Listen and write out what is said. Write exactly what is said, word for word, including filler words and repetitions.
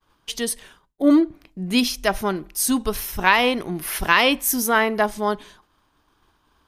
möchtest, um dich davon zu befreien, um frei zu sein davon,